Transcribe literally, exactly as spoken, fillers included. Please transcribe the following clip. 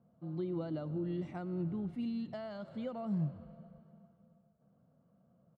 وله الحمد في الآخرة